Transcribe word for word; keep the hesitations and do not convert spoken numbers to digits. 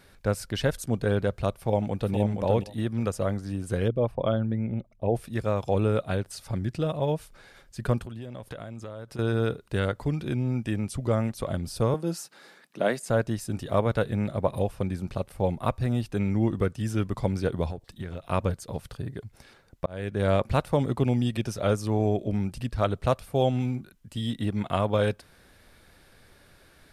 Das Geschäftsmodell der Plattformunternehmen baut eben, das sagen sie selber vor allen Dingen, auf ihrer Rolle als Vermittler auf. Sie kontrollieren auf der einen Seite der KundInnen den Zugang zu einem Service. Gleichzeitig sind die ArbeiterInnen aber auch von diesen Plattformen abhängig, denn nur über diese bekommen sie ja überhaupt ihre Arbeitsaufträge. Bei der Plattformökonomie geht es also um digitale Plattformen, die eben Arbeit